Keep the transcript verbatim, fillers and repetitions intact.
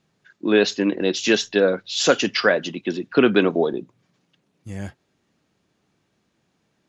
list, and, and it's just uh, such a tragedy because it could have been avoided. Yeah.